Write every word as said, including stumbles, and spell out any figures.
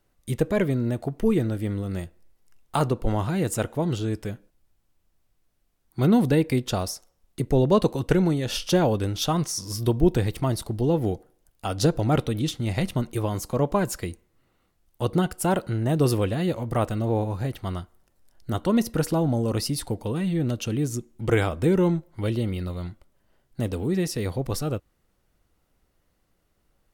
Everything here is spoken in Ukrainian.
І тепер він не купує нові млини, а допомагає церквам жити. Минув деякий час, і Полуботок отримує ще один шанс здобути гетьманську булаву, адже помер тодішній гетьман Іван Скоропадський. Однак цар не дозволяє обрати нового гетьмана. Натомість прислав малоросійську колегію на чолі з бригадиром Вельяміновим. Не дивуйтеся його посада